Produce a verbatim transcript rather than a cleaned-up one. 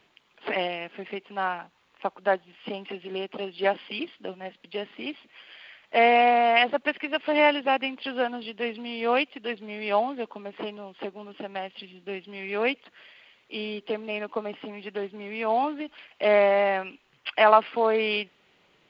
é, foi feito na Faculdade de Ciências e Letras de Assis, da Unesp de Assis. É, essa pesquisa foi realizada entre os anos de dois mil e oito e dois mil e onze. Eu comecei no segundo semestre de dois mil e oito e terminei no comecinho de dois mil e onze. É, ela foi